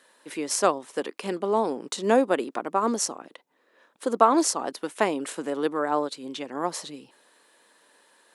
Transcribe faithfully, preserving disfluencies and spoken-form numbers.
for yourself that it can belong to nobody but a Barmecide, for the Barmecides were famed for their liberality and generosity.